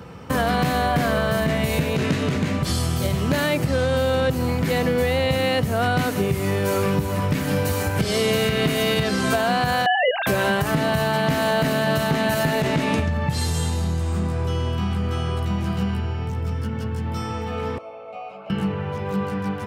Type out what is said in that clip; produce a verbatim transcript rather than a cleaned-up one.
And I couldn't get rid of you if I tried.